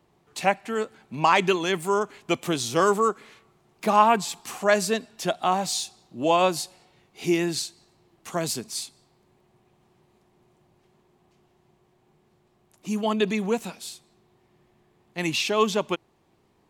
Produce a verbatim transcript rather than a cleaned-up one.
protector, my deliverer, the preserver. God's present to us was his presence. He wanted to be with us. And he shows up with